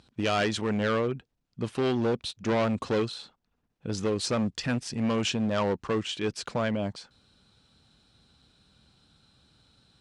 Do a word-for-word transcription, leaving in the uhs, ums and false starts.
The eyes were narrowed, the full lips drawn close, as though some tense emotion now approached its climax.